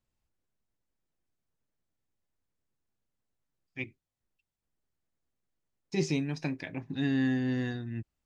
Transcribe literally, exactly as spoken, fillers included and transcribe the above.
Sí, sí, sí, no es tan caro. Eh,